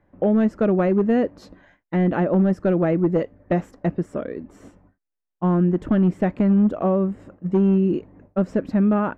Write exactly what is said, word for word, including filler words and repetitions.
almost got away with it, and I almost got away with it best episodes. On the twenty-second of the of September,